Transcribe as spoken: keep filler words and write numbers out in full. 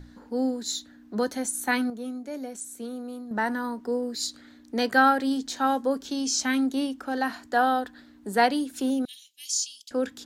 هوش بت سنگین دل سیمین بناگوش، نگاری چابکی شنگی کلهدار، ظریفی مهوشی ترکی